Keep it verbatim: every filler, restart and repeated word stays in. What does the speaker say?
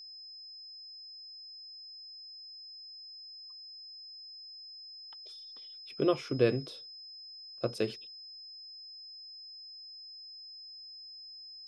Ich bin noch Student, tatsächlich.